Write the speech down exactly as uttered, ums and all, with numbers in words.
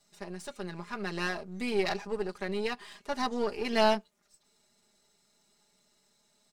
فإن السفن المحملة بالحبوب الأوكرانية تذهب إلى